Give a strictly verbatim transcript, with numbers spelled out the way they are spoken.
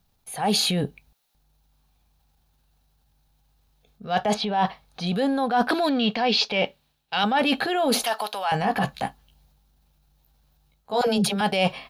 最終。私は自分の学問に対してあまり苦労したことはなかった。今日まで